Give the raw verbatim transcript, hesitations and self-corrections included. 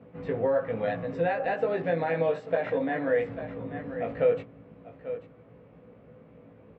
to working with. And so that, that's always been my most special memory, special memory of coaching. Of coaching.